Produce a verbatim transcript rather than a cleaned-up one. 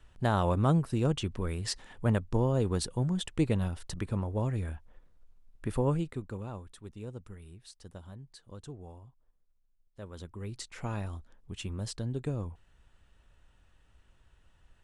Now, among the Ojibways, when a boy was almost big enough to become a warrior, before he could go out with the other braves to the hunt or to war, there was a great trial which he must undergo.